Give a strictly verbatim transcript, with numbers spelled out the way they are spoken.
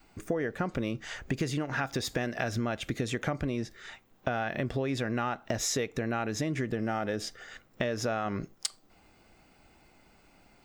for your company, because you don't have to spend as much, because your company's uh, employees are not as sick, they're not as injured, they're not as as um,